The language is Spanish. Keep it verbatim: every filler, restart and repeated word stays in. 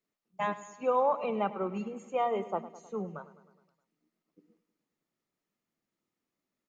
Nació en la provincia de Satsuma.